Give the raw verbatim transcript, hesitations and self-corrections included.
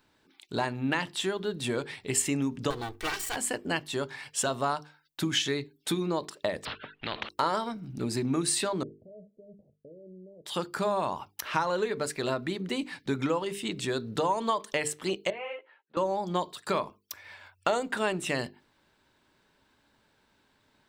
La nature de Dieu, et si nous donnons place à cette nature, ça va toucher tout notre être, notre âme, nos émotions, notre corps. Hallelujah, parce que la Bible dit de glorifier Dieu dans notre esprit et dans notre corps. un Corinthiens